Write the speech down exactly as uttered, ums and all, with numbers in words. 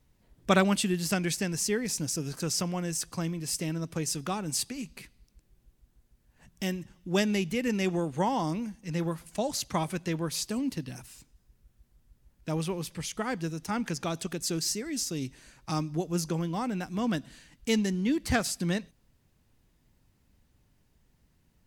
But I want you to just understand the seriousness of this, because someone is claiming to stand in the place of God and speak. And when they did and they were wrong, and they were false prophet, they were stoned to death. That was what was prescribed at the time, because God took it so seriously, um, what was going on in that moment. In the New Testament,